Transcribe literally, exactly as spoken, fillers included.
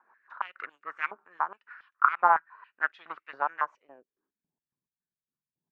treibt im gesamten Land, aber natürlich besonders in